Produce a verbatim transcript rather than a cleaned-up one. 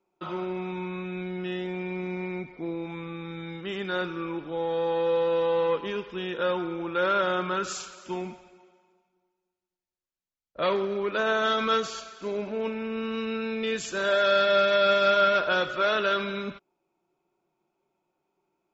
منكم من الغائط أو لامستم أو لامستم النساء فلم